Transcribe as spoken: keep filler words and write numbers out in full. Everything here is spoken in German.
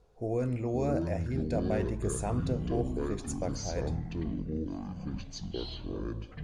Hohenlohe erhielt dabei die gesamte Hochgerichtsbarkeit.